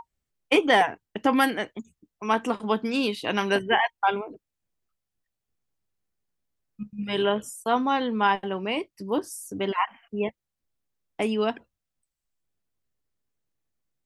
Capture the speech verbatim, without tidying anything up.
ايه ده؟ طب ما ما تلخبطنيش، انا ملزقه المعلومات. ملصمه المعلومات، بص بالعافيه. ايوه.